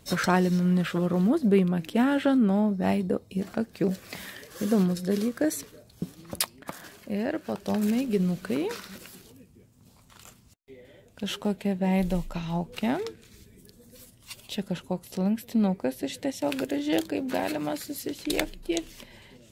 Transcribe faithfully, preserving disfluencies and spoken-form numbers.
pašalinam nešvarumus bei makiažą nuo veido ir akių. Įdomus dalykas. Ir po to mėginukai. Kažkokia veido kaukė. Čia kažkoks lankstinukas iš tiesiog gražiai, kaip galima susisiekti.